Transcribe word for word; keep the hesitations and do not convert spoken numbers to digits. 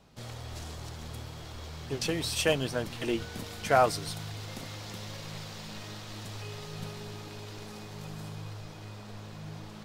It's a shame there's no ghillie trousers.